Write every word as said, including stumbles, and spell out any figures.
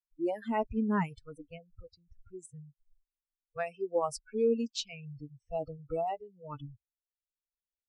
the unhappy knight was again put into prison, where he was cruelly chained and fed on bread and water.